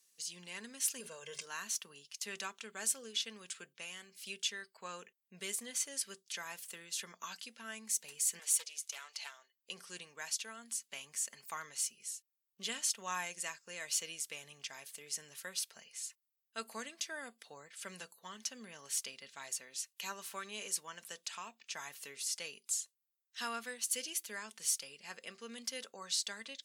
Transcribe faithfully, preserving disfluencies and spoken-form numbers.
was unanimously voted last week to adopt a resolution which would ban future, quote, businesses with drive-thrus from occupying space in the city's downtown, including restaurants, banks, and pharmacies. Just why exactly are cities banning drive-thrus in the first place? According to a report from the Quantum Real Estate Advisors, California is one of the top drive-thru states. However, cities throughout the state have implemented or started